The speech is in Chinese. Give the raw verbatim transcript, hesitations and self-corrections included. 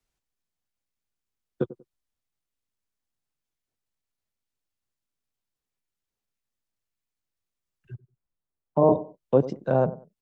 好，我记呃